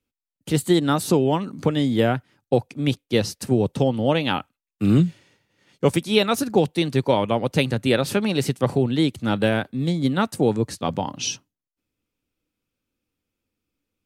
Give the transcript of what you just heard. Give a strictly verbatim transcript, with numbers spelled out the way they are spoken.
Kristinas son på nio och Mickes två tonåringar. Mm. Jag fick genast ett gott intryck av dem och tänkte att deras familjesituation liknade mina två vuxna barns.